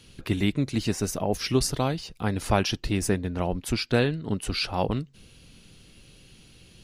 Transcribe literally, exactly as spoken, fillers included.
Gelegentlich ist es aufschlussreich, eine falsche These in den Raum zu stellen und zu schauen,